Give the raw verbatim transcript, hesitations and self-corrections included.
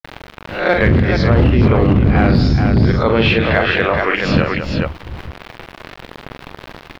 and is widely known as the commercial capital of Odisha.